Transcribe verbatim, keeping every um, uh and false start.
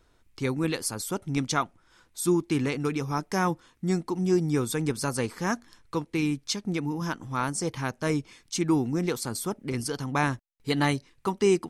thiếu nguyên liệu sản xuất nghiêm trọng. Dù tỷ lệ nội địa hóa cao, nhưng cũng như nhiều doanh nghiệp da giày khác, công ty trách nhiệm hữu hạn hóa dệt Hà Tây chỉ đủ nguyên liệu sản xuất đến giữa tháng ba. Hiện nay, công ty cũng